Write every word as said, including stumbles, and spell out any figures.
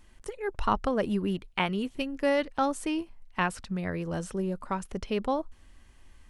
"Doesn't your papa let you eat anything good, Elsie?" asked Mary Leslie across the table.